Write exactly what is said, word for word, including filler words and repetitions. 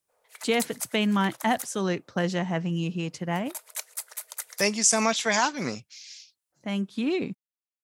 Jeff, it's been my absolute pleasure having you here today. Thank you so much for having me. Thank you.